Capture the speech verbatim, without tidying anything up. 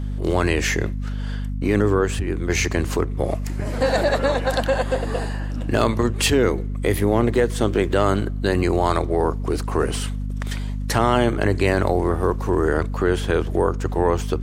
one issue. University of Michigan football. Number two, if you want to get something done, then you want to work with Chris. Time and again over her career, Chris has worked across the